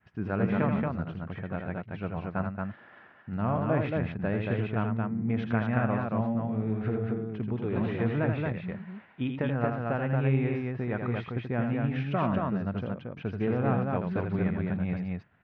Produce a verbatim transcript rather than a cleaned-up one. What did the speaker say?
zalesiony, to znaczy posiada taki drzewostan. No leśny, wydaje się, że tam, tam mieszkania rosną, w, w, czy budują się w lesie. I ten las wcale nie jest jakoś specjalnie niszczony, to znaczy przez wiele lat to obserwujemy, to nie jest